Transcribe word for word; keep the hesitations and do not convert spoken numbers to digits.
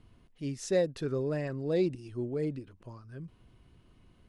He said to the landlady who waited upon him,